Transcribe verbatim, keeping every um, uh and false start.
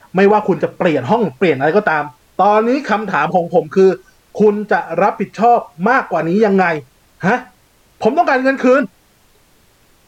ไม่ว่าคุณจะเปลี่ยนห้องเปลี่ยนอะไรก็ตามตอนนี้คำถามของผมคือคุณจะรับผิดชอบมากกว่านี้ยังไงฮะผมต้องการเงินคืน